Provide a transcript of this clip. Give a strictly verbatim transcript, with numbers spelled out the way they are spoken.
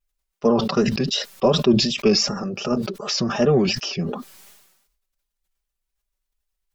буруутгагдаж, дорд үзэж байсан хандлагад өгсөн хариу үйлдэл юм.